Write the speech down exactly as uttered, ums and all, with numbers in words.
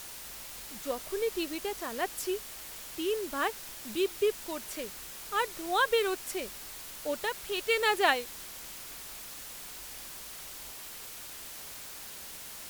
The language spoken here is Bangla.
যখনই টিভিটা চালাচ্ছি, তিনবার বিপ বিপ করছে আর ধোঁয়া বেরোচ্ছে। ওটা ফেটে না যায়!